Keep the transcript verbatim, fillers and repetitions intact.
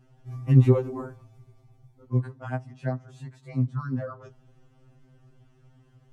Enjoy the word. The book of Matthew chapter sixteen. Turn there with